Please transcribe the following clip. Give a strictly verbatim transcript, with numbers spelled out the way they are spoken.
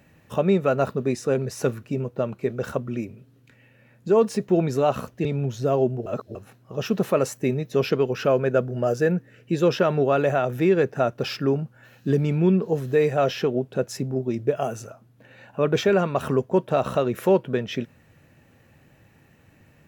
חמים, ואנחנו בישראל מסווגים אותם כמחבלים. זה עוד סיפור מזרח-תיכוני מוזר ומורכב. הרשות הפלסטינית, זו שבראשה עומד אבו מאזן, היא זו שאמורה להעביר את התשלום למימון עובדי השירות הציבורי בעזה. אבל בשל המחלוקות החריפות בין שלטון